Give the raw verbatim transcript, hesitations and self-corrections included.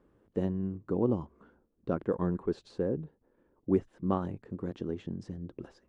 Then go along, Doctor Arnquist said, with my congratulations and blessings.